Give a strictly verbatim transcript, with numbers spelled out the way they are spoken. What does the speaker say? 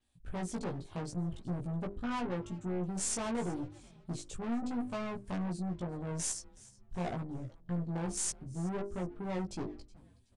President has not even the power to draw his salary, his twenty-five thousand dollars per annum, unless reappropriated.